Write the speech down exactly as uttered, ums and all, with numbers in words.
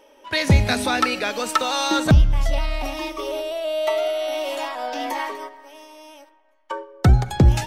Apresenta sua amiga gostosa.